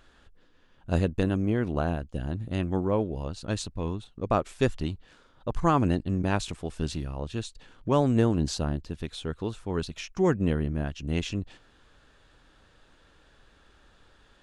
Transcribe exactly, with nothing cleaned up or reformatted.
I had been a mere lad then, and Moreau was, I suppose, about fifty, a prominent and masterful physiologist, well known in scientific circles for his extraordinary imagination.